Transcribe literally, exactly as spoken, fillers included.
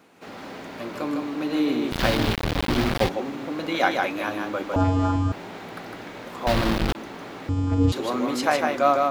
มันก็ไม่ได้ใครผมก็ไม่ได้อยากงานบ่อยๆพอมันรู้สึกว่าไม่ใช่ก็